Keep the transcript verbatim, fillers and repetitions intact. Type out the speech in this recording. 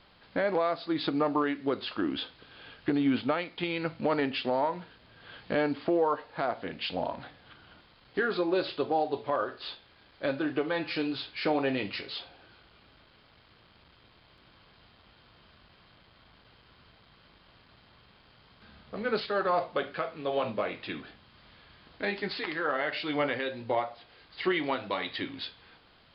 And lastly, some number eight wood screws. Going to use nineteen one inch long and four half inch long. Here's a list of all the parts and their dimensions shown in inches. I'm going to start off by cutting the one by two. Now you can see here I actually went ahead and bought three one by twos.